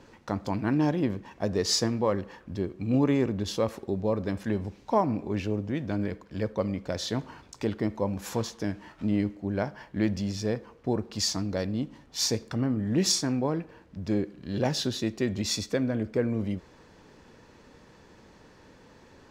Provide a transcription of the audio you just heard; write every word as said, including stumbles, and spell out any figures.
Quand on en arrive à des symboles de mourir de soif au bord d'un fleuve, comme aujourd'hui dans les, les communications, quelqu'un comme Faustin Nyekula le disait pour Kisangani, c'est quand même le symbole de la société, du système dans lequel nous vivons.